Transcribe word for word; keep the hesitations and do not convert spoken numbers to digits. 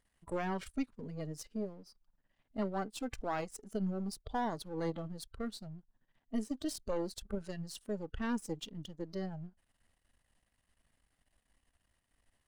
growled frequently at his heels, and once or twice its enormous paws were laid on his person, as if disposed to prevent his further passage into the den.